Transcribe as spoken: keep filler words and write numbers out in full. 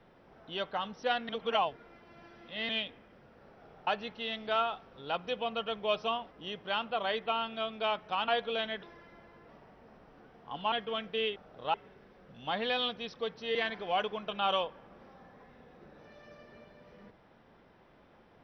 ఈ యొక్క అంశాన్ని గురావు రాజకీయంగా లబ్ధి పొందడం కోసం ఈ ప్రాంత రైతాంగంగా కానాయకులైన అమ్మాయినటువంటి మహిళలను తీసుకొచ్చి ఆయనకి వాడుకుంటున్నారో